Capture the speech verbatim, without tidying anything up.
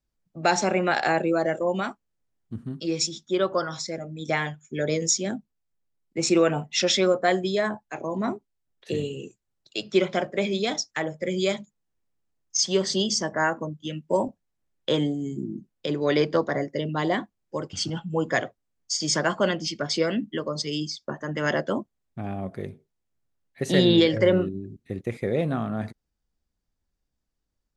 vas a, rima- a arribar a Roma Ujú. y decís, quiero conocer Milán, Florencia, decir, bueno, yo llego tal día a Roma, Sí, eh, eh, quiero estar tres días, a los tres días sí o sí sacaba con tiempo el, el boleto para el tren bala, porque si ajá. no es muy caro. Si sacás con anticipación, lo conseguís bastante barato. Ah, ok. ¿Es Y el, el tren, el, el T G V? No, no es.